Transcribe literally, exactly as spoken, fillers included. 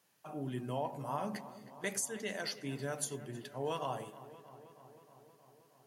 Nach Ole Nordmark wechselte er später zur Bildhauerei.